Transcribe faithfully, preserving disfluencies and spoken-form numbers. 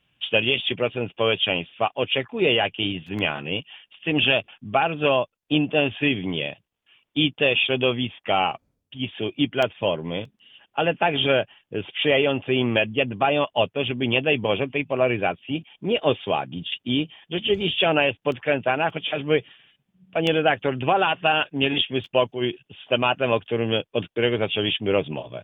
czterdzieści procent społeczeństwa oczekuje jakiejś zmiany, z tym, że bardzo intensywnie i te środowiska PiSu i Platformy, ale także sprzyjające im media dbają o to, żeby nie daj Boże tej polaryzacji nie osłabić. I rzeczywiście ona jest podkręcana, chociażby, pani redaktor, dwa lata mieliśmy spokój z tematem, o którym, od którego zaczęliśmy rozmowę.